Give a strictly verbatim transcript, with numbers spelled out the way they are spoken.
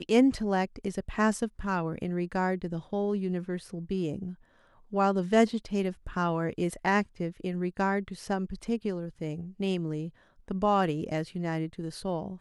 The intellect is a passive power in regard to the whole universal being, while the vegetative power is active in regard to some particular thing, namely, the body as united to the soul.